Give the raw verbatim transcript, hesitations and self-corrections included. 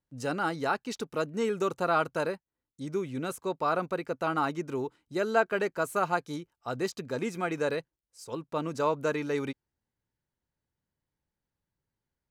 ಜನ ಯಾಕಿಷ್ಟ್ ಪ್ರಜ್ಞೆ ಇಲ್ದೋರ್ ಥರ ಆಡ್ತಾರೆ? ಇದು ಯುನೆಸ್ಕೋ ಪಾರಂಪರಿಕ ತಾಣ ಆಗಿದ್ರೂ ಎಲ್ಲಾ ಕಡೆ ಕಸ ಹಾಕಿ ಅದೆಷ್ಟ್ ಗಲೀಜ್ ಮಾಡಿದಾರೆ, ಸ್ವಲ್ಪನೂ ಜವಾಬ್ದಾರಿ ಇಲ್ಲ ಇವ್ರಿಗೆ.